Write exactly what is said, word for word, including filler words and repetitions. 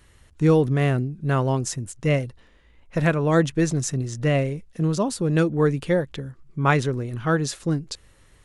The old man, now long since dead, had had a large business in his day and was also a noteworthy character, miserly and hard as flint.